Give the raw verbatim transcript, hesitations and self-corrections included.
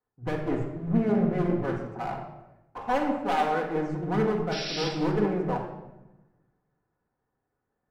that is really, really versatile. Cauliflower is one of those vegetables we're going to use the